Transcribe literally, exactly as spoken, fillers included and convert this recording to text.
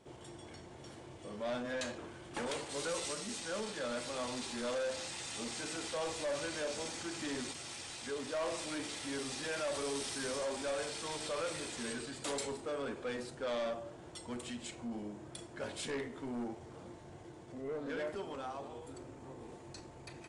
Normálně, jo, on nic neuměl, jako naučil, ale prostě se stal slavným Japonsku tím, že udělal kuličky, různě nabrousil a udělali z toho stavebnici, takže si z toho postavili pejska, kočičku, kačenku, měli k tomu návod.